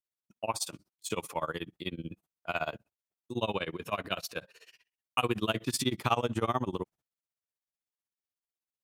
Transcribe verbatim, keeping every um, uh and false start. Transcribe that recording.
awesome so far in, in uh, low A with Augusta. I would like to see a college arm a little